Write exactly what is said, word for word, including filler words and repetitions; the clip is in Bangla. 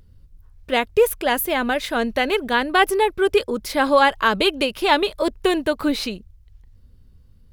প্র্যাকটিস ক্লাসে আমার সন্তানের গানবাজনার প্রতি উৎসাহ আর আবেগ দেখে আমি অত্যন্ত খুশি।